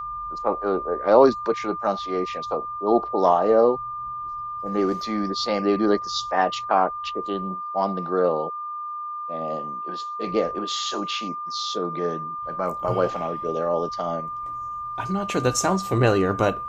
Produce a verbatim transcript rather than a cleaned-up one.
So it, I always butcher the pronunciation. It's called Il Palaio, and they would do the same. They would do like the spatchcock chicken on the grill, and it was again, it was so cheap, it's so good. Like my my wife and I would go there all the time. I'm not sure that sounds familiar, but